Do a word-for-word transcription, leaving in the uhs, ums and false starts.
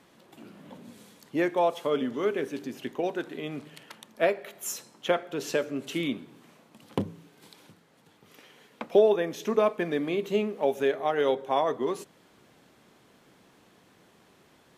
Hear God's holy word as it is recorded in Acts chapter seventeen. Paul then stood up in the meeting of the Areopagus